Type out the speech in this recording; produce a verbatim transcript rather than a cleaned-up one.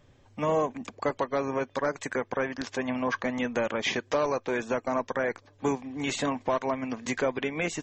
Но, как показывает практика, правительство немножко недорассчитало, то есть законопроект был внесен в парламент в декабре месяце,